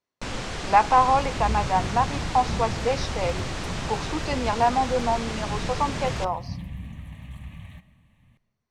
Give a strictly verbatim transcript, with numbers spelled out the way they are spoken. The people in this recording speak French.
La parole est à Madame Marie-Françoise Bechtel, pour soutenir l'amendement numéro soixante-quatorze.